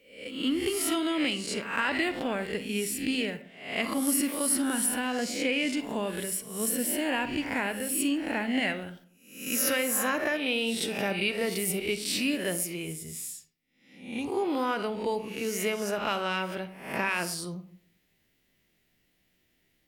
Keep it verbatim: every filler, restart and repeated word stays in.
intencionalmente abre a porta e espia, é como se fosse uma sala cheia de cobras. Você será picada se entrar nela. Isso é exatamente o que a Bíblia diz repetidas vezes. Me incomoda um pouco que usemos a palavra caso.